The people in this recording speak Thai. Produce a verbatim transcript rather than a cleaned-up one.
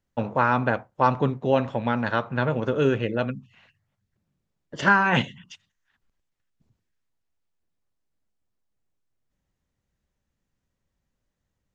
ของความแบบความกวนๆของมันนะครับมันทำให้ผมรู้สึกเออเห็นแล้วมันใช่